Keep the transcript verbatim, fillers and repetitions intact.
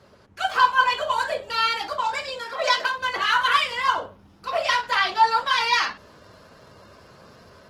ก็ทำอะไรก็บอกว่าติดงานเนี่ยก็บอกไม่มีเงินก็พยายามทำเงินหามาให้แล้วก็พยายามจ่ายเงินแล้วไงอ่ะ